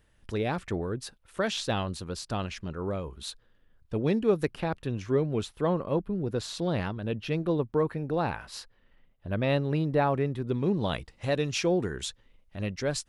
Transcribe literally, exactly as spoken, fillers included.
Afterwards, fresh sounds of astonishment arose. The window of the captain's room was thrown open with a slam and a jingle of broken glass, and a man leaned out into the moonlight, head and shoulders, and addressed